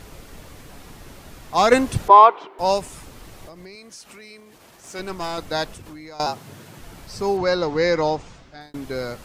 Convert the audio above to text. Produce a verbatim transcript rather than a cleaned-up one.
aren't part of a mainstream cinema that we are so well aware of and uh,